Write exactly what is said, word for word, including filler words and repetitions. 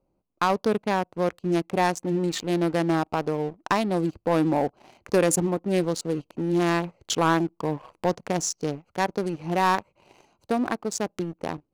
Autorka a tvorkyňa krásnych myšlienok a nápadov, aj nových pojmov, ktoré zhmotňuje vo svojich knihách, článkoch, podcaste, v kartových hrách, v tom, ako sa pýta,